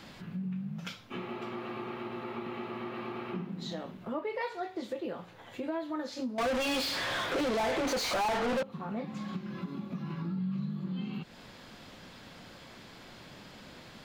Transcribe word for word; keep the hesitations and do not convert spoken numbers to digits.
So, I hope you guys liked this video. If you guys want to see more of these, please like and subscribe, leave a comment.